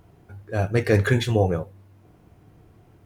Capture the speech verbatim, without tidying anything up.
เอ่อไม่เกินครึ่งชั่วโมงเดี๋ยว